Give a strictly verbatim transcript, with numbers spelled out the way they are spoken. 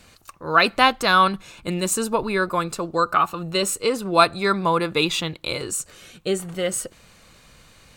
Write that down, and this is what we are going to work off of. This is what your motivation is. Is this